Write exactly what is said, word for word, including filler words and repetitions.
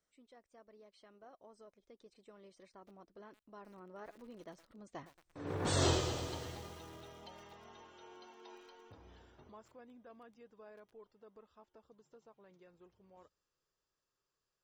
uchinchi oktyabr yakshanba ozodlikda kechki jonlashtirish taqdimoti bilan Barno Anvar bugungi dasturimizda. Moskvaning Domodedovo aeroportida bir hafta hibsda saqlangan Zulxumor